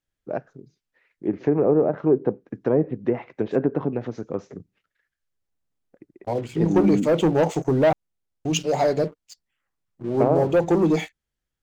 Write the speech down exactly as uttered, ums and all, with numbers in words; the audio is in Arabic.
لاخره. الفيلم من اوله لاخره انت انت ميت الضحك، انت مش قادر تاخد نفسك اصلا. هو الفيلم كله ال... افيهات ومواقفه كلها، مفيهوش اي حاجه جد، اه والموضوع كله ضحك.